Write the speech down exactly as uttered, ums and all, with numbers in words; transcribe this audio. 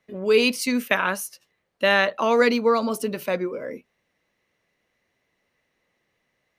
way too fast that already we're almost into February.